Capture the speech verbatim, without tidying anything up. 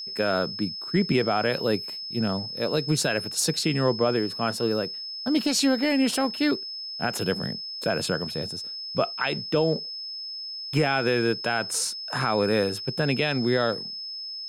uh, be creepy about it. Like, you know, like we said, if it's a sixteen year old brother who's constantly like, let me kiss you again, you're so cute, that's a different set of circumstances. But I don't gather that that's how it is. But then again, we are